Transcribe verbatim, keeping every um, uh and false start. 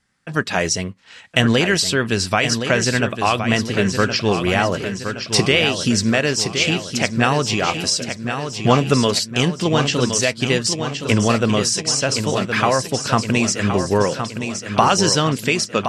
advertising, and advertising, later served as vice president of augmented and virtual reality. Today, he's Meta's chief technology officer, one of the most influential executives in one of the most successful and powerful companies in the world. Boz's own Facebook